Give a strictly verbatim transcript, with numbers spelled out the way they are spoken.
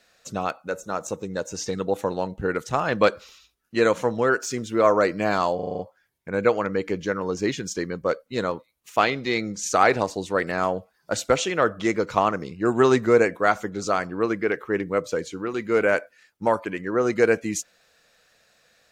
It's not, that's not something that's sustainable for a long period of time. But, you know, from where it seems we are right now, and I don't want to make a generalization statement, but, you know, finding side hustles right now, especially in our gig economy, you're really good at graphic design. You're really good at creating websites. You're really good at marketing. You're really good at these